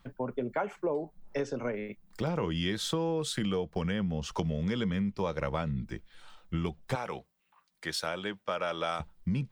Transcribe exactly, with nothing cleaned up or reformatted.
porque el cash flow es el rey. Claro, y eso si lo ponemos como un elemento agravante, lo caro que sale para la